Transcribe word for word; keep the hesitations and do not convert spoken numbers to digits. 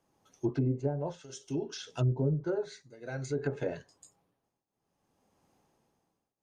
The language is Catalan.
Utilitzant els festucs en comptes de grans de cafè.